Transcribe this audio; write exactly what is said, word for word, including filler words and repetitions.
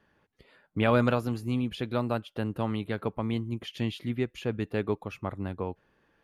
"Miałem razem z nimi przeglądać ten tomik jako pamiętnik szczęśliwie przebytego koszmarnego